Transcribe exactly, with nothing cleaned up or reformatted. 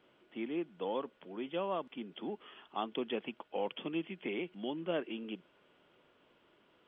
তেলের দর পড়ে যাওয়া কিন্তু আন্তর্জাতিক অর্থনীতিতে মন্দার ইঙ্গিত